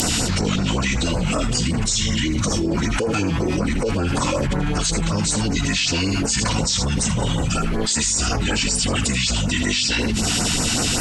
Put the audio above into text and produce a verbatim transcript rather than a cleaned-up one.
Parce que quand on est déchets, c'est quand on est du monde. C'est ça la gestion intelligente des déchets.